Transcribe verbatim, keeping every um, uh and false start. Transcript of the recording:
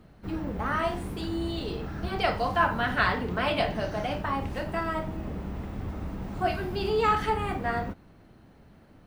อยู่ได้สิเนี่ยเดี๋ยวก็กลับมาหาหรือไม่เดี๋ยวเธอก็ได้ไปด้วยกันเฮ้ยมันไม่ได้ยากขนาดนั้น